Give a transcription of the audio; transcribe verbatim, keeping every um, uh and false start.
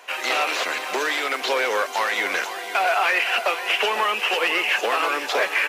Yeah, I'm sorry. Were you an employee or are you now? Uh, I, a former employee. Former um, employee.